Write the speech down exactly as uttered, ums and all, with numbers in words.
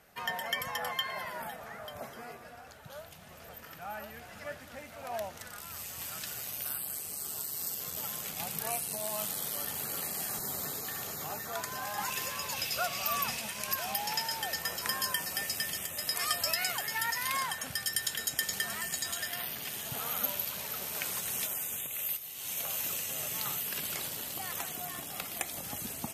Nah, you get to keep it all. I've got mine. I've got mine.